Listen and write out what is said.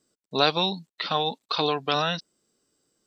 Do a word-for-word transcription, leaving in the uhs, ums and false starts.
level, co color balance,